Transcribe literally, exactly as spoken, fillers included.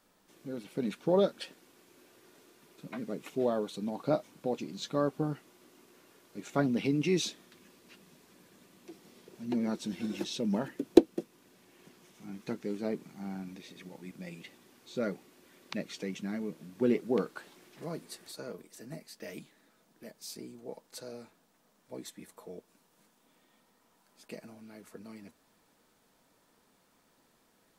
Here's the finished product. Took me about four hours to knock up, bodge it in Scarper. I found the hinges. I knew I had some hinges somewhere. And dug those out, and this is what we've made. So, next stage now, will it work? Right, so it's the next day. Let's see what uh, mice we've caught. It's getting on now for nine o'clock.